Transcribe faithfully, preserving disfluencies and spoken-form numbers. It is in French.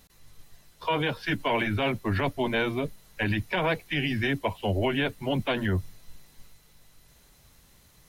Traversée par les Alpes japonaises, elle est caractérisée par son relief montagneux.